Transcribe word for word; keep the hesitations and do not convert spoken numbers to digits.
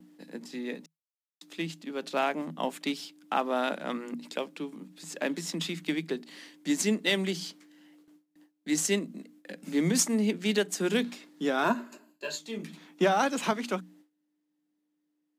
die, die Pflicht übertragen auf dich, aber ähm, ich glaube, du bist ein bisschen schief gewickelt. Wir sind nämlich, wir sind, wir müssen wieder zurück. Ja. Das stimmt. Ja, das habe ich doch